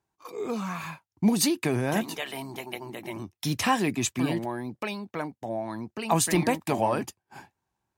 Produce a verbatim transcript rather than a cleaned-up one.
Musik gehört, ding, ding, ding, ding, ding. Gitarre gespielt, bling, bling, bling, bling, aus dem Bett gerollt,